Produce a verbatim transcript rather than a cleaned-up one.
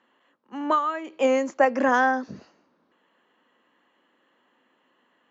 мой инстаграм.